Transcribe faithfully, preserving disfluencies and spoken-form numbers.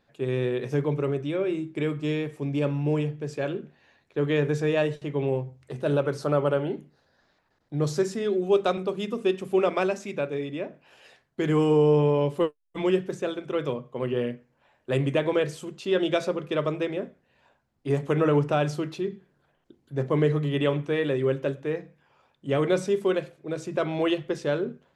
que estoy comprometido y creo que fue un día muy especial. Creo que desde ese día dije como, esta es la persona para mí. No sé si hubo tantos hitos, de hecho fue una mala cita, te diría, pero fue muy especial dentro de todo. Como que la invité a comer sushi a mi casa porque era pandemia y después no le gustaba el sushi. Después me dijo que quería un té, le di vuelta al té. Y aún así fue una, una cita muy especial.